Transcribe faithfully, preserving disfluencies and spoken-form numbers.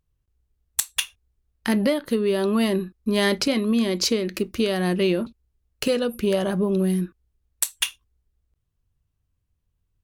adek i wi angwen nyaatien mia acel ki pyeraryo kelo pyerabongwen.